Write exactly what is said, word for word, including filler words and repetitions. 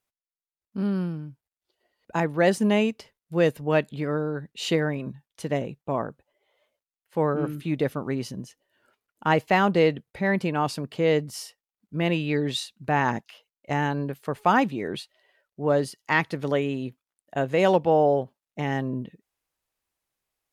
Mm. I resonate with what you're sharing today, Barb, for mm. a few different reasons. I founded Parenting Awesome Kids many years back, and for five years was actively available and